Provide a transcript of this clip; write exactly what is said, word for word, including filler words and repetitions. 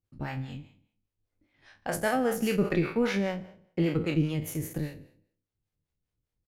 бани. Оставалась либо прихожая, либо кабинет сестры.